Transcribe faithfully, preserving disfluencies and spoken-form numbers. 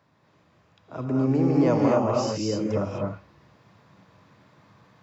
Обними меня, мама Света.